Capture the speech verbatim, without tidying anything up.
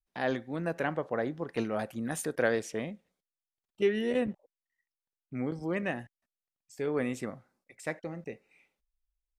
alguna trampa por ahí porque lo atinaste otra vez, ¿eh? ¡Qué bien! Muy buena. Estuvo buenísimo. Exactamente.